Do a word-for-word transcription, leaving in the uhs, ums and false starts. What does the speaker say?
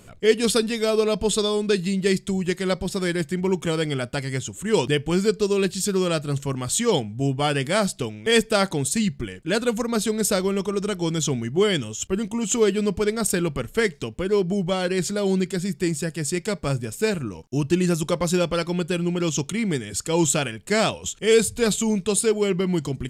Ellos han llegado a la posada donde Jinja intuye que la posadera está involucrada en el ataque que sufrió. Después de todo, el hechicero de la transformación, Bubba de Gaston, está con Simple. La transformación es algo en lo que los dragones son muy buenos, pero incluso ellos no pueden hacerlo perfecto, pero Bubba es la única existencia que sí es capaz de hacerlo. Utiliza su capacidad para cometer numerosos crímenes, causar el caos. Este asunto se vuelve muy complicado